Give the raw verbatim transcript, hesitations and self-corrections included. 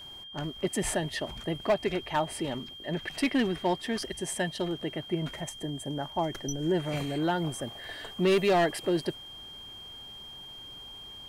Um, it's essential. They've got to get calcium. And particularly with vultures, it's essential that they get the intestines and the heart and the liver and the lungs, and maybe are exposed to